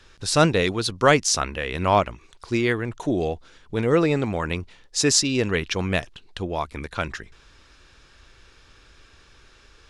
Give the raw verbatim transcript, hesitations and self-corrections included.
The Sunday was a bright Sunday in autumn, clear and cool, when early in the morning Sissy and Rachel met to walk in the country.